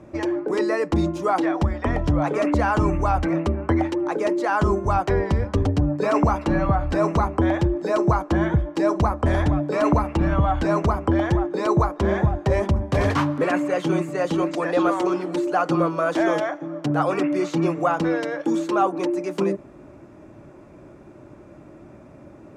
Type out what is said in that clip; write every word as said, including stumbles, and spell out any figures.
Yeah. We let it be drop. Yeah, we let it drop. I get y'all to wap. I get y'all to wap. Let wap, let wap, let wap, let wap, let wap, let wap, let wap, let wap. Mais la session est session, qu'on aime à son niveau slide dans ma mansion. Là on est péché, on wap. Tout smart, on get ticket for it.